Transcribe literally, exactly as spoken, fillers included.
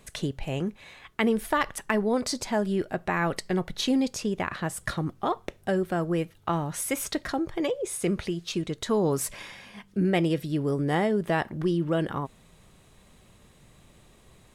keeping. And in fact, I want to tell you about an opportunity that has come up over with our sister company, Simply Tudor Tours. Many of you will know that we run our